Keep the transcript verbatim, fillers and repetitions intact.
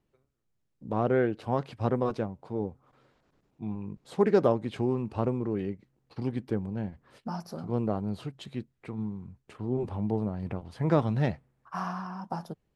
말을 정확히 발음하지 않고 음, 소리가 나오기 좋은 발음으로 얘기, 부르기 때문에 맞아. 그건 나는 솔직히 좀 좋은 방법은 아니라고 생각은 해. 아, 맞아.